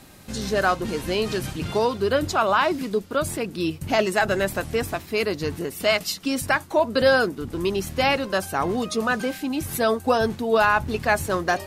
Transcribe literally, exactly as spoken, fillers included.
Geraldo Rezende explicou durante a live do Prosseguir, realizada nesta terça-feira, dia dezessete, que está cobrando do Ministério da Saúde uma definição quanto à aplicação da